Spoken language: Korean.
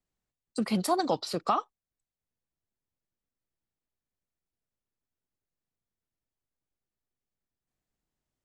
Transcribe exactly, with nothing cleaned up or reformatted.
좀 괜찮은 거 없을까?